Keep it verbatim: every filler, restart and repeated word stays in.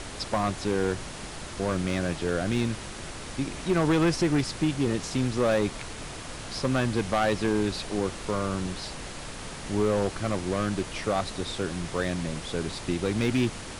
sponsor or a manager. I mean, you know, realistically speaking, it seems like sometimes advisors or firms will kind of learn to trust a certain brand name, so to speak. Like maybe